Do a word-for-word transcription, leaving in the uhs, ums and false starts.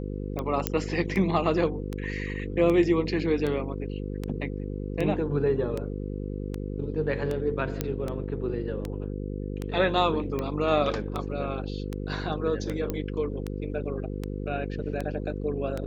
তারপর আস্তে আস্তে একদিন মারা যাবো, এভাবে জীবন শেষ হয়ে যাবে আমাদের একদিন, তাই না? ভুলে যাওয়া, তুমি তো দেখা যাবে ভার্সিটির পর আমাকে ভুলে যাওয়া মনে হয়। আরে না বন্ধু, আমরা আমরা আমরা হচ্ছে গিয়ে মিট করবো, চিন্তা করো না, আমরা একসাথে দেখা সাক্ষাৎ করবো,